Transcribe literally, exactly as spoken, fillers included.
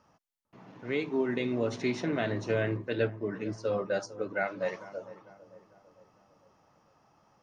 Ray Goulding was station manager and Philip Goulding served as program director.